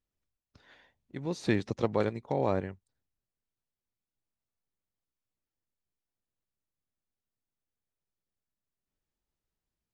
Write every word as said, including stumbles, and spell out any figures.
E você, está trabalhando em qual área?